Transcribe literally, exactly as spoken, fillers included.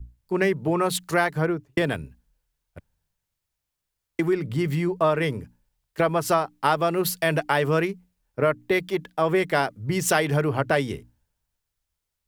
कुनै बोनस ट्र्याकहरू थिएनन्, I will give you a ring क्रमशः आबनुस end ivory raw take it अवेका B साइडहरू हटाइए।